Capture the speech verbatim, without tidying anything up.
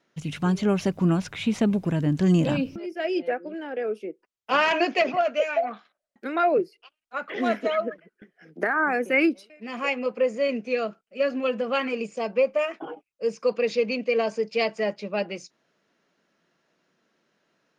Participanților se cunosc și se bucură de întâlnire. Ei, sunt aici, acum n-am reușit. A, nu te văd de aia. Nu mă auzi. Acum te aud. Da, sunt aici. Na, hai, mă prezent eu. Eu sunt moldovan Elisabeta, sunt copreședinte la asociația Ceva de